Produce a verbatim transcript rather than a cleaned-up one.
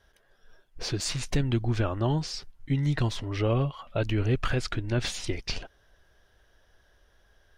Ce système de gouvernance, unique en son genre, a duré presque neuf siècles.